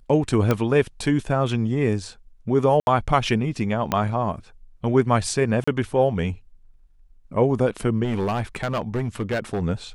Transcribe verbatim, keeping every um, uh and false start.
Oh, to have lived two thousand years, with all my passion eating out my heart, and with my sin ever before me! Oh, that for me life cannot bring forgetfulness,